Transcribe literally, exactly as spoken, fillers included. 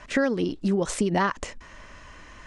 Surely you will see that.